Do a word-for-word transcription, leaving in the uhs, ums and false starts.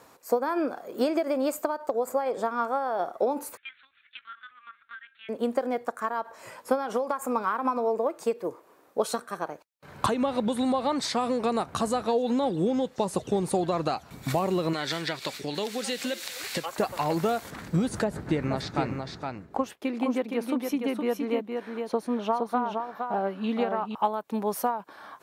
Содан елдерден естіп аттық осылай жаңағы оңтүстік интернетті қарап, содан жолдасымның арманы болды ғой кету, осы жаққа қарай. Қаймағы бұзылмаған шағын ғана қазақ ауылына он отбасы қоныс аударды. Барлығына жан-жақты қолдау көрсетіліп, тіпті алды өз кәсіптерін ашқан. Көшіп келгендерге субсидия беріледі, сосын жалға үйлер алатын болса,